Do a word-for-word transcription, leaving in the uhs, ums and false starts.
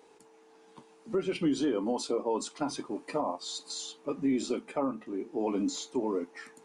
The British Museum also holds classical casts, but these are currently all in storage.